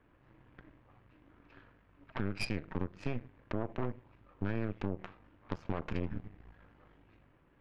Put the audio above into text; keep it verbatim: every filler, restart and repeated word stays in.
Включи крути топы на ютуб, посмотри.